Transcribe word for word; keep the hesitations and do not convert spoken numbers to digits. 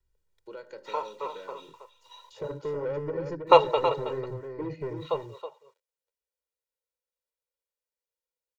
पूरा कचरा हो चुका है वो। अच्छा तो अब ऐसे थोड़े